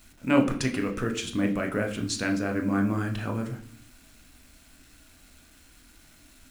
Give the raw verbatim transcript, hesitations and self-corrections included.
No particular purchase made by Grafton stands out in my mind, however.